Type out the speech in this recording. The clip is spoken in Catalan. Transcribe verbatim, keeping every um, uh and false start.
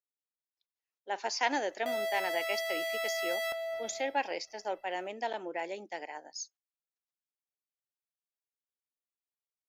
La façana de tramuntana d'aquesta edificació conserva restes del parament de la muralla integrades.